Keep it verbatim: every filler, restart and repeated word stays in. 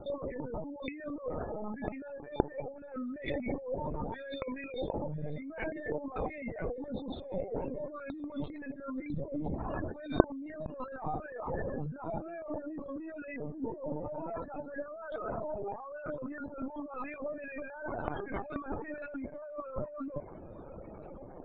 originalmente una en México, otra en el México, imagen como aquella, como esos ojos, como el mismo Chile que han visto, fue el comienzo de la prueba. La prueba, amigo mío, le dijo, ahora se acabaron, ahora comienza el mundo a Dios, va a celebrar, que fue más que